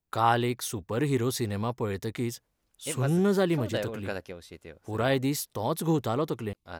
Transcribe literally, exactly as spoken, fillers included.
काल एक superhero cinema पळयतकीच सुन्न जाली म्हजी तकली. पुराय दीस तोच घुंवतालो तकलेंत.